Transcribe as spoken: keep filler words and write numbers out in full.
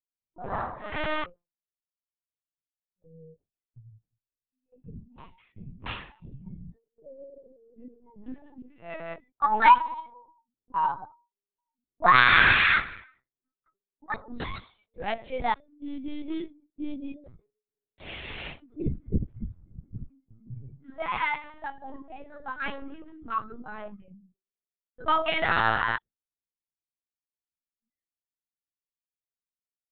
Stretch it up. Behind you, mom behind you. Go get up.